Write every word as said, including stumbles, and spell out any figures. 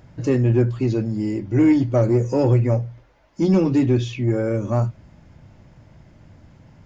Centaines de prisonniers, bleuis par les horions, inondés de sueur.